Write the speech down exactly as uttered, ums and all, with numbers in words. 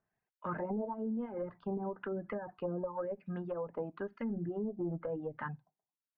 Horren eragina ederki neurtu dute arkeologoek mila urte dituzten bi biltegietan.